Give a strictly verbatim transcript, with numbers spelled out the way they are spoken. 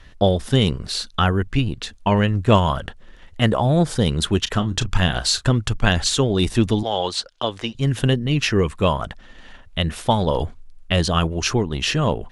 All things, I repeat, are in God, and all things which come to pass come to pass solely through the laws of the infinite nature of God, and follow, as I will shortly show,